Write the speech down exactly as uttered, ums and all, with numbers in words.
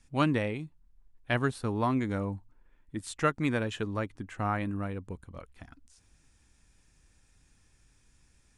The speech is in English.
One day, ever so long ago, it struck me that I should like to try and write a book about cats.